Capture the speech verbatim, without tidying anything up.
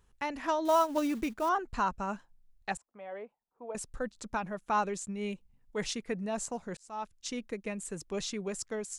"And how long will you be gone, Papa?" asked Mary, who was perched upon her father's knee, where she could nestle her soft cheek against his bushy whiskers.